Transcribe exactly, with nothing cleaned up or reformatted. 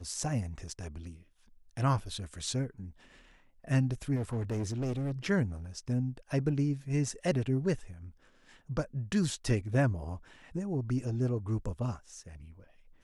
a scientist, I believe, an officer for certain, and three or four days later a journalist, and I believe his editor with him. But deuce take them all, there will be a little group of us, anyway.